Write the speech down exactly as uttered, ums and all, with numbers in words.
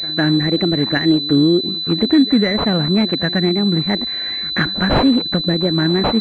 Dan hari kemerdekaan itu, itu kan tidak ada salahnya kita kadang-kadang melihat apa sih, atau bagaimana sih